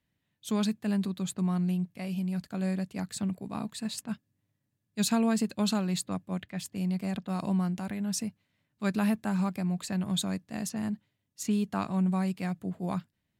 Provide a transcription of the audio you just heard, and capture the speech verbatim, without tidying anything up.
Suosittelen tutustumaan linkkeihin, jotka löydät jakson kuvauksesta. Jos haluaisit osallistua podcastiin ja kertoa oman tarinasi, voit lähettää hakemuksen osoitteeseen siitä on vaikea puhua